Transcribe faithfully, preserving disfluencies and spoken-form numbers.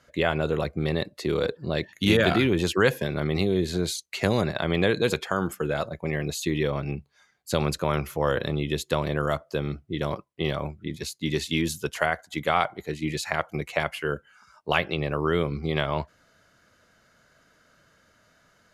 yeah, another like minute to it. Like yeah. the dude was just riffing. I mean, he was just killing it. I mean, there, there's a term for that. Like when you're in the studio and someone's going for it and you just don't interrupt them. You don't, you know, you just, you just use the track that you got because you just happen to capture lightning in a room, you know?